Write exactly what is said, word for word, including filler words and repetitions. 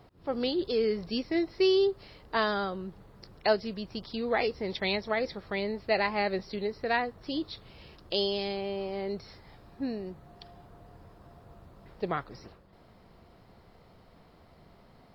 for me is decency, um, L G B T Q rights and trans rights for friends that I have and students that I teach, and hmm, democracy.